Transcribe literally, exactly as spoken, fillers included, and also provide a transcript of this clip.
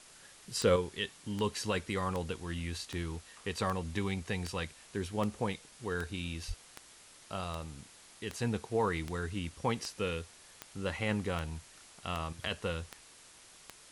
So it looks like the Arnold that we're used to. It's Arnold doing things like, there's one point where he's, um, it's in the quarry where he points the the handgun um, at the